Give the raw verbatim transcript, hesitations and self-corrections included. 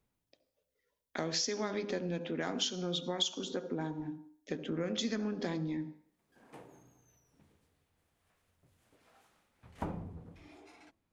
El seu hàbitat natural són els boscos de plana, de turons i de muntanya.